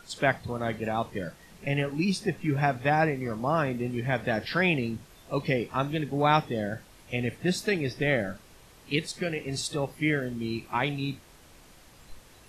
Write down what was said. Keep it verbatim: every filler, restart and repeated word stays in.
expect when I get out there. And at least if you have that in your mind and you have that training, okay, I'm going to go out there, and if this thing is there, it's going to instill fear in me. I need